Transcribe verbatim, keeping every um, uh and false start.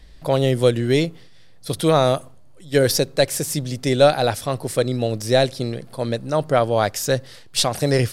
Quand on a évolué, surtout en, il y a cette accessibilité-là à la francophonie mondiale qui, qu'on maintenant peut avoir accès. Puis je suis en train de